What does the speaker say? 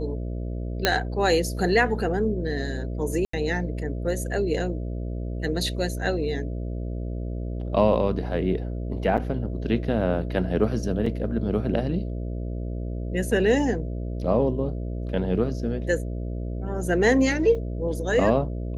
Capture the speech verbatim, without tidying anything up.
لا كويس، وكان لعبه كمان آه، فظيع يعني، كان كويس قوي قوي، كان ماشي كويس قوي يعني. اه اه، دي حقيقة. انت عارفة ان ابو تريكة كان هيروح الزمالك قبل ما يروح الاهلي؟ يا سلام. اه والله، كان هيروح الزمالك. ده ز- آه، زمان يعني وهو صغير. اه